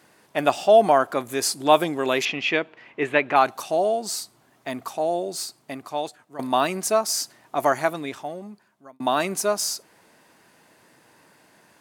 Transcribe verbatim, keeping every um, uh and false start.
And the hallmark of this loving relationship is that God calls and calls and calls, reminds us of our heavenly home, reminds us